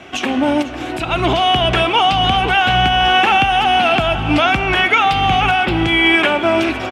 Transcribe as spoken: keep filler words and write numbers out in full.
چون من تنها بمانم من نگارم میرود